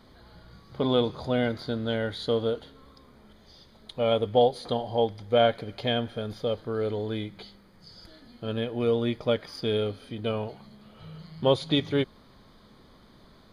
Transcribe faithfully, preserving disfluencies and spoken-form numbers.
put a little clearance in there so that uh, the bolts don't hold the back of the cam fence up, or it'll leak. And it will leak like a sieve if you don't. Most D three